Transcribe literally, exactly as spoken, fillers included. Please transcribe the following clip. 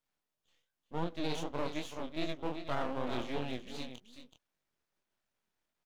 Molti dei sopravvissuti riportarono lesioni psichiche